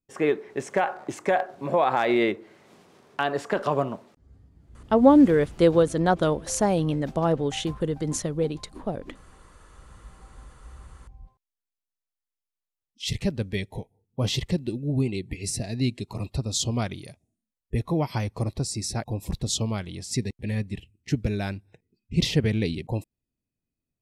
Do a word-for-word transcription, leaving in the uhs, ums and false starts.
I wonder if there was another saying in the Bible she would have been so ready to quote. Shirkadda Beko waa shirkadda ugu weyn ee bixisa adeegga korontada Soomaaliya. Beko waxa ay koronto siisaa koonfurta Soomaaliya sida Banaadir, Jubbaland, Hirshabelle iyo